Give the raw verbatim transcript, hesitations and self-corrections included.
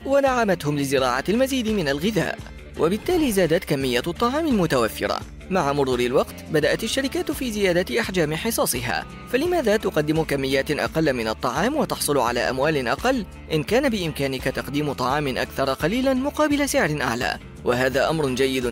ونعمتهم لزراعة المزيد من الغذاء، وبالتالي زادت كمية الطعام المتوفرة. مع مرور الوقت بدأت الشركات في زيادة أحجام حصصها، فلماذا تقدم كميات أقل من الطعام وتحصل على أموال أقل إن كان بإمكانك تقديم طعام أكثر قليلا مقابل سعر أعلى؟ وهذا أمر جيد